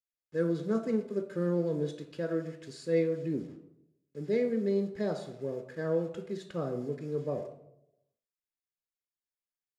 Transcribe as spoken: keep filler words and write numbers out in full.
There was nothing for the colonel or Mister Ketteredge to say or do, and they remained passive while Carroll took his time looking about.